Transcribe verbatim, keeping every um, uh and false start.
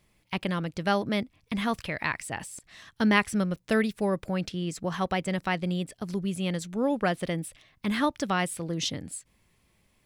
economic development, and healthcare access. A maximum of thirty-four appointees will help identify the needs of Louisiana's rural residents and help devise solutions.